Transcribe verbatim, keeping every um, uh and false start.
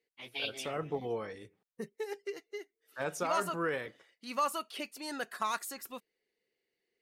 That's our boy. That's you've our also, brick. You've also kicked me in the coccyx before.